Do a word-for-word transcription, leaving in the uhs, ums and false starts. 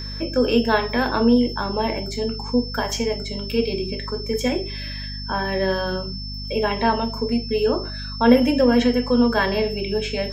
তো এই গানটা আমি আমার একজন খুব কাছের একজনকে ডেডিকেট করতে চাই। আর এই গানটা আমার খুবই প্রিয়। অনেকদিন তোমাদের সাথে কোনো গানের ভিডিও শেয়ার